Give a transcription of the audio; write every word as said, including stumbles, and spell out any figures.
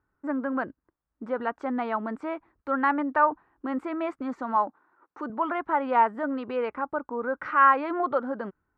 जोंदोंमोन जेब्ला चेन्नाईआव मोनसे टुर्नामेन्टआव मोनसे मेचनि समाव फुटबल रेफारिया जोंनि बेरेखाफोरखौ रोखायै मदद होदों।